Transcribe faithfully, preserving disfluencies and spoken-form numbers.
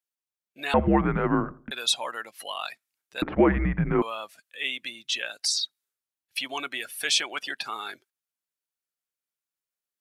Now more than ever, it is harder to fly. That's why you need to know of A B Jets. If you want to be efficient with your time,